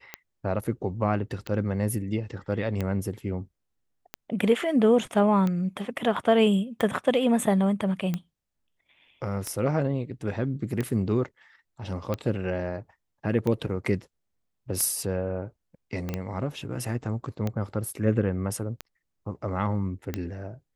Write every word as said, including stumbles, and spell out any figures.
تعرفي القبعة اللي بتختار المنازل دي هتختاري انهي منزل فيهم؟ جريفندور طبعا. انت فاكر اختار ايه؟ انت تختار ايه مثلا لو انت مكاني؟ أنا الصراحة يعني كنت بحب جريفندور عشان خاطر آه، هاري بوتر وكده. بس آه، يعني معرفش بقى ساعتها ممكن كنت ممكن اختار سليذرين مثلا، وابقى معاهم في